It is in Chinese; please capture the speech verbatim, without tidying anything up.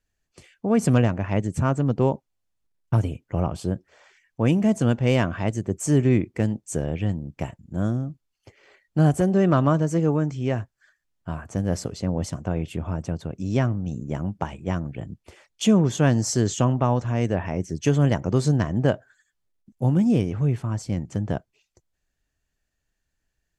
为什么两个孩子差这么多？到底罗老师，我应该怎么培养孩子的自律跟责任感呢？那针对妈妈的这个问题啊，啊，真的首先我想到一句话叫做一样米养百样人。就算是双胞胎的孩子，就算两个都是男的，我们也会发现真的